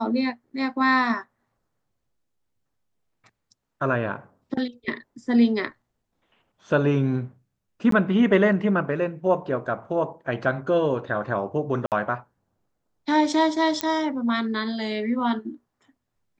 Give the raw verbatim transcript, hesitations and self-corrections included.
เขาเรียกเรียกว่าอะไรอ่ะสลิงอ่ะสลิงอ่ะสลิงที่มันพี่ไปเล่นที่มันไปเล่นพวกเกี่ยวกับพวกไอ้จังเกิลแถวแถวพวกบนดอยปะใช่ใช่ใช่ใช่ประมาณนั้นเลยพี่บอล